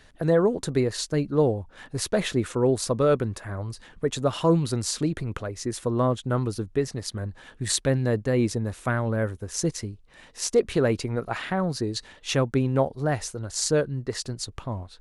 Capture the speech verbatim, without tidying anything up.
and there ought to be a state law, especially for all suburban towns, which are the homes and sleeping places for large numbers of businessmen who spend their days in the foul air of the city, stipulating that the houses shall be not less than a certain distance apart.